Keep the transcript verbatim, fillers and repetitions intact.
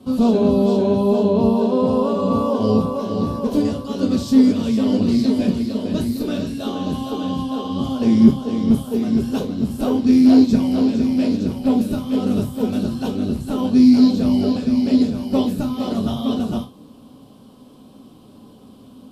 وتيقظ بالشيعة يومي بسم الله بسم الله سعودي جومي كوثر بسم الله سعودي جومي كوثر